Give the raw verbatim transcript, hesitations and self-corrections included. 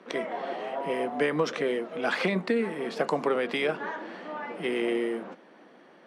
Que, eh, vemos que la gente está comprometida. Eh,